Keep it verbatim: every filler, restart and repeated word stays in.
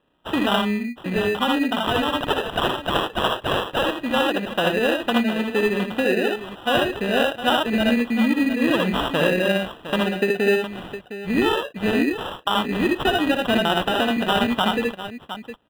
그 하는 나라가 나라가 나라가 하는 그 할게 나는 그는 하는 그 그 아, 이 사람들 같은 나라가 나는 반대 반대